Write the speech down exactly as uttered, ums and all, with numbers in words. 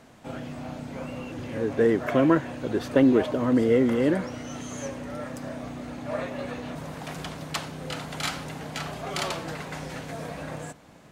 There's Dave Clemmer, a distinguished Army aviator.